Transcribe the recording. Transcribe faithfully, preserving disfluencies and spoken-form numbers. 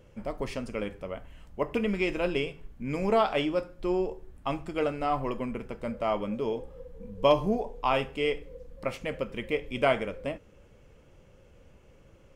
ಅಂತ ಕ್ವಶನ್ಸ್ಗಳಿರ್ತವೆ. ಒಟ್ಟು ನಿಮಗೆ ಇದರಲ್ಲಿ ನೂರ ಐವತ್ತು ಅಂಕಗಳನ್ನು ಒಳಗೊಂಡಿರ್ತಕ್ಕಂಥ ಒಂದು ಬಹು ಆಯ್ಕೆ ಪ್ರಶ್ನೆ ಪತ್ರಿಕೆ ಇದಾಗಿರುತ್ತೆ.